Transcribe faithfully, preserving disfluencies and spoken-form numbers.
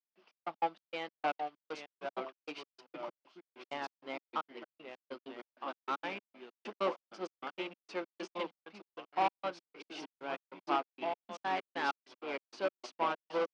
a homestand, a homestand, down there on the delivered online to go for cleaning services and people in all of the issues, right? From poverty inside and out, who are so responsible